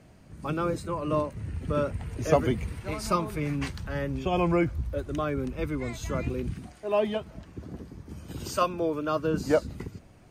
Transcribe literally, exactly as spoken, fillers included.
I know it's not a lot, but it's every, something. It's something, and Shine on, Roo. At the moment, everyone's struggling. Hello, yep. Some more than others. Yep.